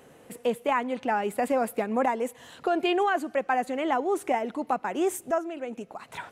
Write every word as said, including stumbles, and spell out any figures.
Este año el clavadista Sebastián Morales continúa su preparación en la búsqueda del Cupo a París dos mil veinticuatro.